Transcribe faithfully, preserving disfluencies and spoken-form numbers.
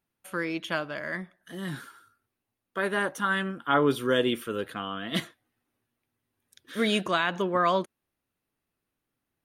for each other. By that time, I was ready for the comment. Were you glad the world